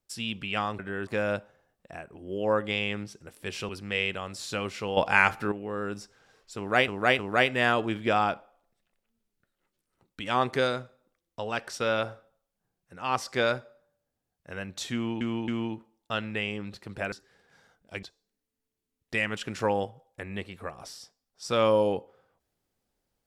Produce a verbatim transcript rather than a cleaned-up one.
see Bianca at War Games. An official was made on social afterwards. So right, right, right now we've got Bianca, Alexa, and Asuka, and then two, two unnamed competitors, Damage Control and Nikki Cross. So